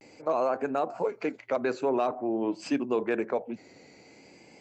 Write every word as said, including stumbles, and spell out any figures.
Não, a Aguinaldo foi quem cabeçou lá com o Ciro Nogueira, que é o